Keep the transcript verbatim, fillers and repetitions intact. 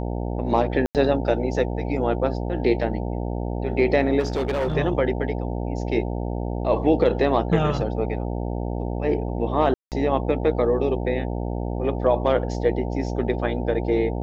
अब market research हम कर नहीं सकते कि हमारे पास तो डेटा नहीं है। जो डेटा एनालिस्ट वगैरह होते हैं ना हाँ बड़ी बड़ी कंपनीज के, अब वो करते हैं मार्केट हाँ रिसर्च वगैरह। तो भाई वहाँ अलग चीज़ है, वहाँ पे उन पे करोड़ों रुपए हैं, वो लोग प्रॉपर स्ट्रेटेजीज को डिफाइन करके